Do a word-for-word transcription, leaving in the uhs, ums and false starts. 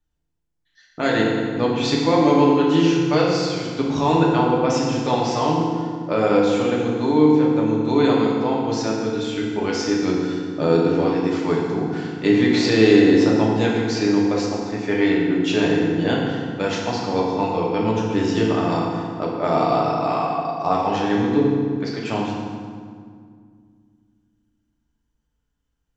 Allez, donc tu sais quoi, moi vendredi, je passe, je te prendre et on va passer du temps ensemble euh, sur les motos, faire de la moto et en même temps bosser un peu dessus pour essayer de, euh, de voir les défauts et tout. Et vu que c'est, ça tombe bien, vu que c'est nos passe-temps préférés, le tien et le mien, ben, je pense qu'on va prendre vraiment du plaisir à, à, à, à arranger les motos. Qu'est-ce que tu en dis?